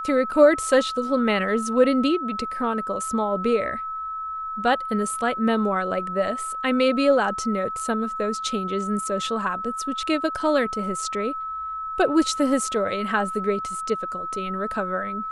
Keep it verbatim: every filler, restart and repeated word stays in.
To record such little manners would indeed be to chronicle small beer. But in a slight memoir like this, I may be allowed to note some of those changes in social habits which give a color to history, but which the historian has the greatest difficulty in recovering.